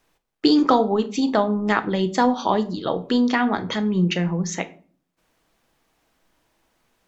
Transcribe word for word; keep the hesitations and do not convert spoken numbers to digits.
邊個會知道鴨脷洲海怡路邊間雲吞麵最好食